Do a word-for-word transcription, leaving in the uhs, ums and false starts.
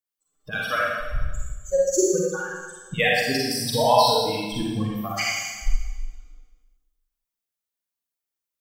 That's right. So it's two point five. Yes, this distance will also be two point five.